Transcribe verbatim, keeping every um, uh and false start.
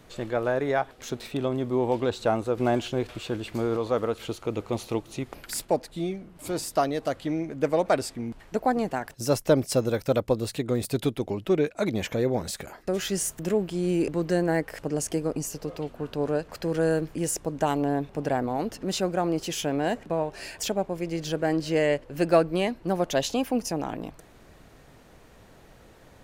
Galeria, przed chwilą nie było w ogóle ścian zewnętrznych, musieliśmy rozebrać wszystko do konstrukcji. Spotki w stanie takim deweloperskim. Dokładnie tak. Zastępca dyrektora Podlaskiego Instytutu Kultury Agnieszka Jabłońska. To już jest drugi budynek Podlaskiego Instytutu Kultury, który jest poddany pod remont. My się ogromnie cieszymy, bo trzeba powiedzieć, że będzie wygodnie, nowocześnie i funkcjonalnie.